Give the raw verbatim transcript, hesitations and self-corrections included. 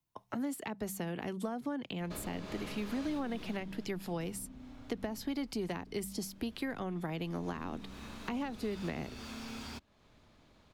On this episode, I love when Anne said that if you really want to connect with your voice, the best way to do that is to speak your own writing aloud. I have to admit,